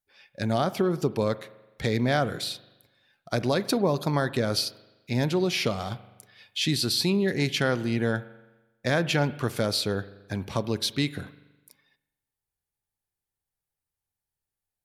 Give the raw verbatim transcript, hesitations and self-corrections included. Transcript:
and author of the book, Pay Matters. I'd like to welcome our guest, Angela Shaw. She's a senior H R leader, adjunct professor, and public speaker.